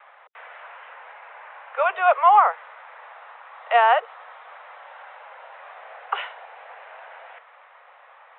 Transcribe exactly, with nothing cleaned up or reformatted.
Go do it more. Ed?